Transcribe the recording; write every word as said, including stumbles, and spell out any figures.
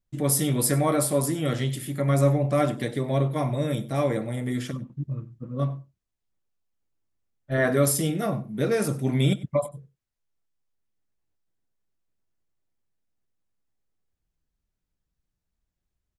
Tipo assim, você mora sozinho, a gente fica mais à vontade, porque aqui eu moro com a mãe e tal, e a mãe é meio chata. É, deu assim, não, beleza, por mim.